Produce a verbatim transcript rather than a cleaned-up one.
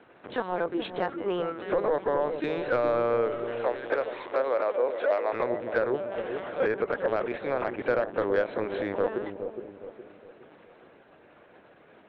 Čahorovišťa s ním. Toto okolností uh, som si teraz spravil radosť a mám novú gitaru. Je to taká vysnívaná gitara, ktorú ja som si robil.